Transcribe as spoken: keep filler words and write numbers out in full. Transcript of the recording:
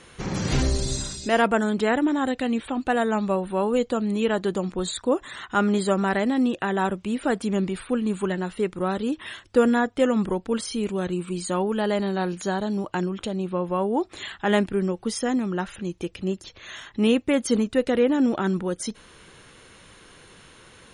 Miarabana indray ary manaraka ny fampalalam-baovao eto amin'ny Radio Don Bosco amin'izao maraina ny alarobia fa dimy ambin'ny folo ny volana febroary taona telo amby roapolo sy roa arivo izao. Lalaina Lalzara no anolotra ny vaovao, Alain Bruno kosa no amin'ny lafiny teknika. Ny pejy ny toekarena no anomboantsika.